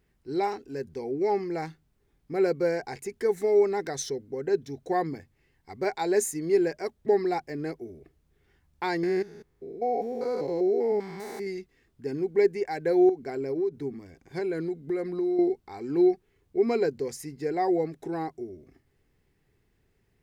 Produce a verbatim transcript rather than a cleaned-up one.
la le dɔ wɔm la, mele be atike vɔ̃wo nagasɔ gbɔ ɖe dukɔa me abe ale si míele ekpɔm la ene o. Anye hafi denugblẽdi aɖewo gale wo dome hele nu gblẽm loo alo womele dɔ si dze la wɔm kura o.